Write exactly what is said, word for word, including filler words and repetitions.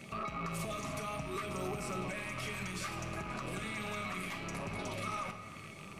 Fucked up liver with some bad kidneys. Lean with me.